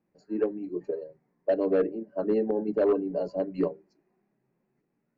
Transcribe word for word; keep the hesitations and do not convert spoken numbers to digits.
اصلی را می‌گشایند. بنابراین همه ما می‌توانیم از هم بیاموزیم.